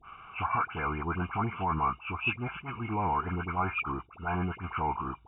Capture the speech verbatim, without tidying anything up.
The heart failure within twenty-four months was significantly lower in the device group than in the control group.